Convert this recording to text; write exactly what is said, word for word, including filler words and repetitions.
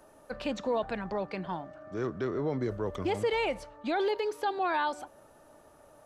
Your kids grew up in a broken home. They, they, it won't be a broken yes, home. Yes, it is. You're living somewhere else.